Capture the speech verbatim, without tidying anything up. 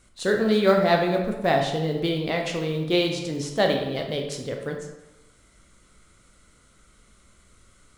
Certainly your having a profession and being actually engaged in studying it makes a difference.